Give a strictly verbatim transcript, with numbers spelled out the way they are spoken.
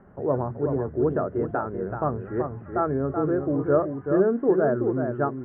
万华附近的国小接大女儿放学，大女儿左腿骨折，只能坐在轮椅上。